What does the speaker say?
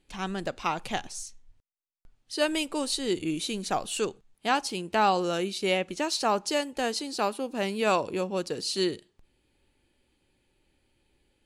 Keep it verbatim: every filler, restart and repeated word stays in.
他们的 podcast 生命故事与性少数，邀请到了一些比较少见的性少数朋友，又或者是